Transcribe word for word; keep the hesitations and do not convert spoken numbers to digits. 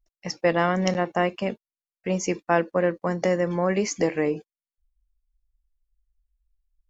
esperaban el ataque principal por el puente de Molins de Rey.